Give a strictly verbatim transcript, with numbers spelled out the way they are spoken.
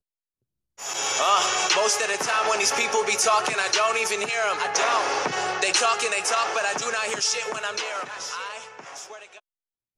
Uh, most of the time when these people be talking, I don't even hear them. I don't. They talk and they talk, but I do not hear shit when I'm near them.